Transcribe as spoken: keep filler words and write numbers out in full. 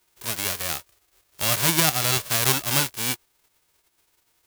دیا گیا اور حی علی الخیر العمل کی